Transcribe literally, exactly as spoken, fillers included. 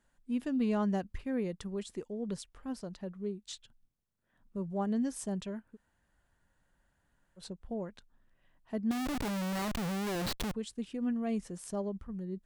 even beyond that period to which the oldest present had reached. The one in the center, for support, had numbered the amount of years to which the human race is seldom permitted